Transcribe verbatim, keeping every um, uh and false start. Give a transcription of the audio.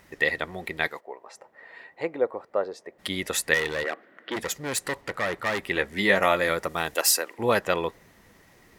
ja tehdä munkin näkökulmasta. Henkilökohtaisesti kiitos teille ja kiitos myös totta kai kaikille vieraille, joita mä en tässä luetellut.